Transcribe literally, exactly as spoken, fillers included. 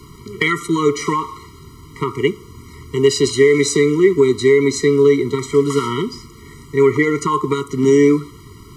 Airflow Truck Company. And this is Jeremy Singley with Jeremy Singley Industrial Designs. And we're here to talk about the new